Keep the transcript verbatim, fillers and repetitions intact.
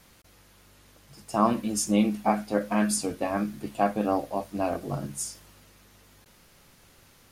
The town is named after Amsterdam, the capital of the Netherlands.